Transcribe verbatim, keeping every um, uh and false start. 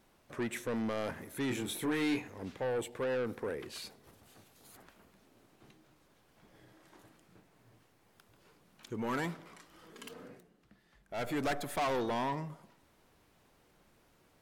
Preach from uh, Ephesians three on Paul's prayer and praise. Good morning. Uh, if you'd like to follow along